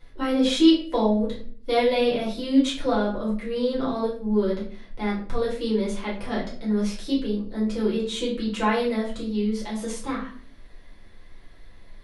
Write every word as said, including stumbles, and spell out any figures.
By the sheepfold there lay a huge club of green olive wood that Polyphemus had cut and was keeping until it should be dry enough to use as a staff.